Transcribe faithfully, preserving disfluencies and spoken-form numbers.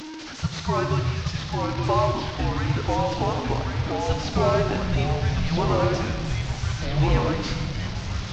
Subscribe on YouTube, follow or ring the bell button. Subscribe and leave a review on iTunes. We are